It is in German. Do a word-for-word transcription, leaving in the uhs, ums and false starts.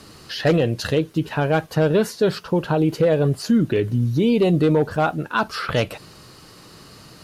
Schengen trägt die charakteristisch totalitären Züge, die jeden Demokraten abschrecken.